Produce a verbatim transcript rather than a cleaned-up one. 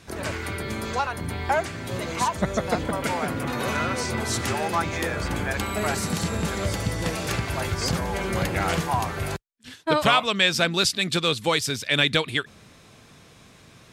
What on earth did happen to that poor boy? Nurse, still all my years in medical practice. Like so, oh my God, hard. The problem is I'm listening to those voices and I don't hear